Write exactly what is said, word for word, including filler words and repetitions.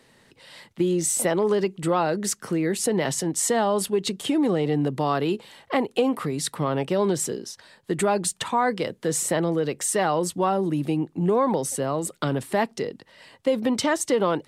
These senolytic drugs clear senescent cells which accumulate in the body and increase chronic illnesses. The drugs target the senolytic cells while leaving normal cells unaffected. They've been tested on